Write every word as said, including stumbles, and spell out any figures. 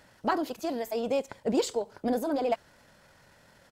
بعدهم في كتير سيدات بيشكوا من الظلم يلي